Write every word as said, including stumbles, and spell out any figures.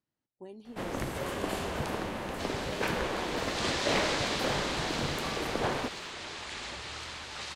when he was